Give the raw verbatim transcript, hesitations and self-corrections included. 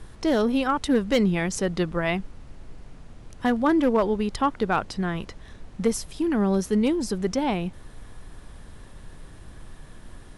"Still, he ought to have been here," said Debray. "I wonder what will be talked about tonight. This funeral is the news of the day."